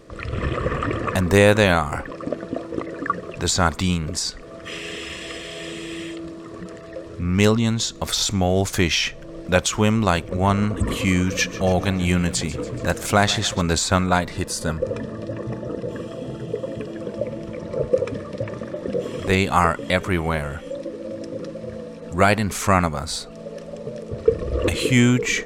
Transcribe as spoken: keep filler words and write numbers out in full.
And there they are, the sardines. Millions of small fish that swim like one huge organ unity that flashes when the sunlight hits them. They are everywhere, right in front of us. A huge